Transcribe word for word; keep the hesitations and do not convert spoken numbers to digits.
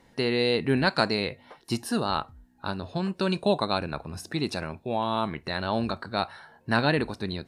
てる中で、実は、あの、本当に効果があるのはこのスピリチュアルのポワーンみたいな音楽が流れることによっ